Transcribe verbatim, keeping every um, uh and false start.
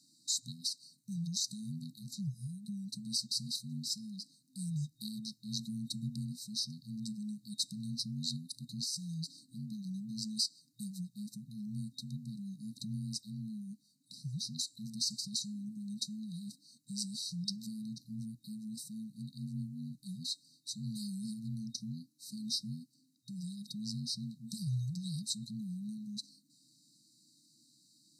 Space, understand that if you are going to be successful in sales, any edge is going to be beneficial and giving you exponential results, because sales and building a business, every effort will make to be better, optimize, and more conscious of the success you want to bring into your life is a huge advantage over everything and everyone else. So now you have a new tool, Feng Shui, do the optimization, download the app so you can know your numbers,